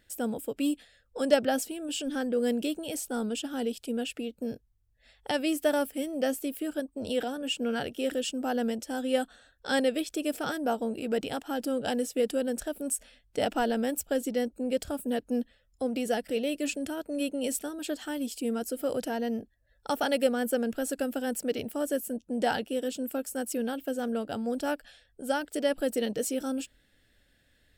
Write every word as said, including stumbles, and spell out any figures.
Islamophobie und der blasphemischen Handlungen gegen islamische Heiligtümer spielten. Er wies darauf hin, dass die führenden iranischen und algerischen Parlamentarier eine wichtige Vereinbarung über die Abhaltung eines virtuellen Treffens der Parlamentspräsidenten getroffen hätten, um die sakrilegischen Taten gegen islamische Heiligtümer zu verurteilen. Auf einer gemeinsamen Pressekonferenz mit den Vorsitzenden der algerischen Volksnationalversammlung am Montag sagte der Präsident des iranischen